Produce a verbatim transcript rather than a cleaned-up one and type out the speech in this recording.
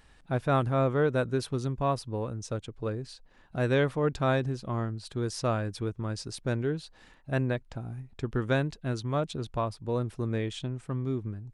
I found, however, that this was impossible in such a place. I therefore tied his arms to his sides with my suspenders and necktie, to prevent as much as possible inflammation from movement.